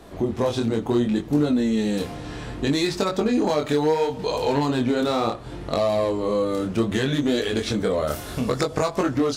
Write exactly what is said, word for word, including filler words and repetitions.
कोई प्रोसेस में कोई लेकुना नहीं है, यानी इस तरह तो नहीं हुआ कि वो उन्होंने जो है ना जो गैली में इलेक्शन करवाया, मतलब प्रॉपर जो